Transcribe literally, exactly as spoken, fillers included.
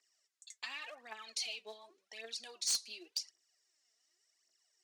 At a round table, there's no dispute.